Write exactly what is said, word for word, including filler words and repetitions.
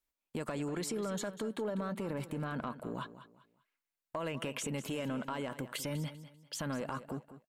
joka juuri silloin sattui tulemaan tervehtimään Akua. Olen keksinyt hienon ajatuksen, sanoi Aku.